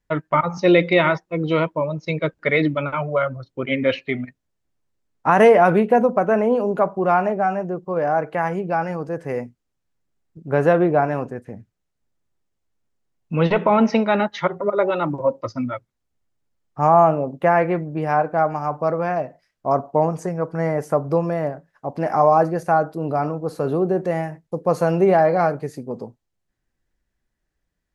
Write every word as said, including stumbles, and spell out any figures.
और पांच से लेके आज तक जो है पवन सिंह का क्रेज बना हुआ है भोजपुरी इंडस्ट्री में। अरे अभी का तो पता नहीं, उनका पुराने गाने देखो यार, क्या ही गाने होते थे। गजब ही गाने होते थे। मुझे पवन सिंह का ना छठ वाला गाना बहुत पसंद आता हाँ, क्या है कि बिहार का महापर्व है, और पवन सिंह अपने शब्दों में, अपने आवाज के साथ उन गानों को सजो देते हैं, तो पसंद ही आएगा हर किसी को तो।